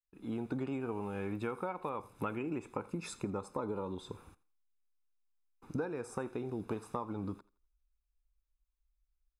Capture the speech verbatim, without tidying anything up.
и интегрированная видеокарта нагрелись практически до ста градусов. Далее с сайта Intel представлен